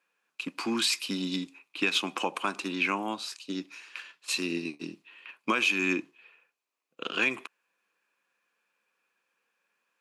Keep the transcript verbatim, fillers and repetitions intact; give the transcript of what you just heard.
qui pousse, qui, qui a son propre intelligence. Qui, c'est... Moi, j'ai... Rien que